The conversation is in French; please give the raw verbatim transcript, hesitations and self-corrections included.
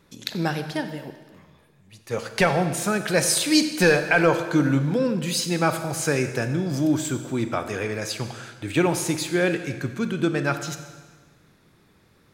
Marie-Pierre Véraud. huit heures quarante-cinq, la suite. Alors que le monde du cinéma français est à nouveau secoué par des révélations de violences sexuelles et que peu de domaines artistiques